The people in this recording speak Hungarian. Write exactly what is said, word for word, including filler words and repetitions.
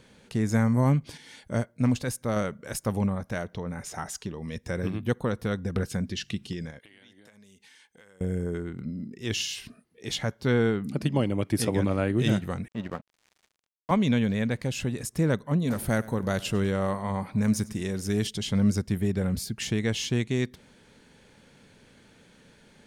kézen van. Na most ezt a, ezt a vonalat eltolná száz kilométerre. Uh-huh. Gyakorlatilag Debrecent is ki kéne építeni, és, és hát... Hát így majdnem a Tisza vonaláig, ugye? Így van, így van. Ami nagyon érdekes, hogy ez tényleg annyira felkorbácsolja a nemzeti érzést és a nemzeti védelem szükségességét,